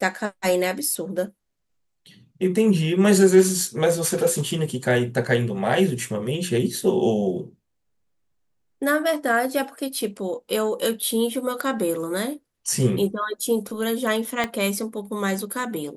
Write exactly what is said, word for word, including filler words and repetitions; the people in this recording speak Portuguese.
Tá caindo, é absurda. Entendi, mas às vezes, mas você tá sentindo que cai, tá caindo mais ultimamente, é isso? Ou Na verdade, é porque, tipo, eu, eu tinjo o meu cabelo, né? sim, Então a tintura já enfraquece um pouco mais o cabelo.